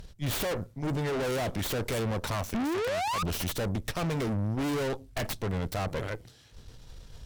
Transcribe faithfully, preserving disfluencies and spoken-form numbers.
you start moving your way up. You start getting more confidence. You start becoming a real expert in a topic. Right.